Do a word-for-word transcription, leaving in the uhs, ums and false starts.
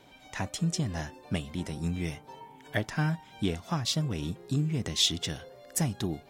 他听见了美丽的音乐，而他也化身为音乐的使者，再度